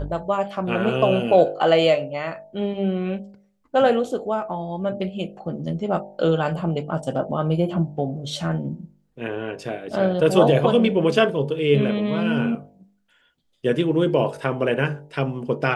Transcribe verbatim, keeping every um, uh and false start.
แบบว่าทำอ่แล้วไม่ตรงปากอะไรอย่างเงี้ยอืมก็เลยรู้สึกว่าอ๋อมันเป็นเหตุผลหนึ่งที่แบบเออร้านทำเล็บอาจจะแบบว่าไม่ได้ทำโปรโมชั่นอ่าใช่เออใช่แต่เพราะว่าคนส่วนใหญ่เขาก็มีโปรโมชั่นของตัวเองอืแหละผมว่ามอย่างที่คุณนุ้ยบอกทำอะไรนะทำขนตา